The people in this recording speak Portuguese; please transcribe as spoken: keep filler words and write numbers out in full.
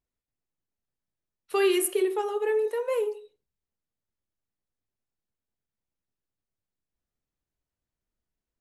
Foi isso que ele falou pra mim também.